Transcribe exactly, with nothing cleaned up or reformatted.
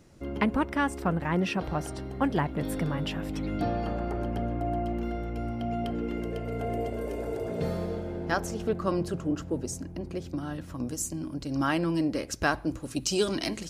Ein Podcast von Rheinischer Post und Leibniz Gemeinschaft. Herzlich willkommen zu Tonspur Wissen. Endlich mal vom Wissen und den Meinungen der Experten profitieren. Endlich